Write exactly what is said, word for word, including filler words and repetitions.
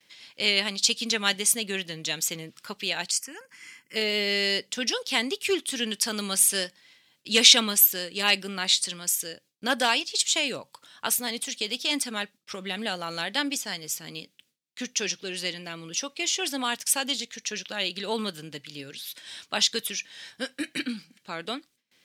Ee, hani çekince maddesine göre döneceğim senin kapıyı açtığın. Ee, çocuğun kendi kültürünü tanıması, yaşaması, yaygınlaştırmasına dair hiçbir şey yok. Aslında hani Türkiye'deki en temel problemli alanlardan bir tanesi. Hani Kürt çocuklar üzerinden bunu çok yaşıyoruz ama artık sadece Kürt çocuklarla ilgili olmadığını da biliyoruz. Başka tür pardon